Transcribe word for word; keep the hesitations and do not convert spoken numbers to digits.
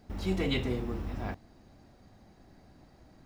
เชี่ยใจเย็นๆมึงไอ้สัส